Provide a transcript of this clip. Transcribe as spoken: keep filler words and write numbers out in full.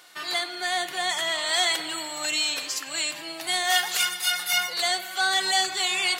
لما بقى له ريش وجناح لف على غير